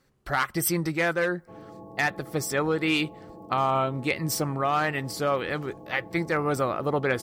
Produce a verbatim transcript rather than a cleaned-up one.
practicing together at the facility, um, getting some run. And so it, I think there was a, a little bit of